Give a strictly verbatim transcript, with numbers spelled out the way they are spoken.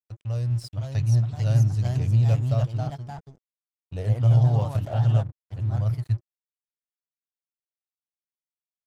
كلاينتس محتاجين الديزاينز الجميلة بتاعته، لأن هو في الأغلب الماركت